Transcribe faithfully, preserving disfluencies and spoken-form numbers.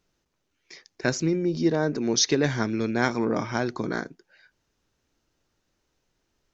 تصمیم میگیرند مشکل حمل و نقل را حل کنند.